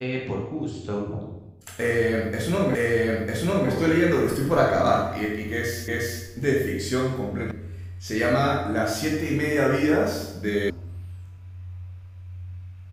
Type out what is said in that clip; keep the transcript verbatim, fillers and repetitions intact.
Eh, por gusto. Eh, es enorme, eh, es enorme, estoy leyendo, estoy por acabar y, y que es, es de ficción completa. Se llama Las siete y media vidas de...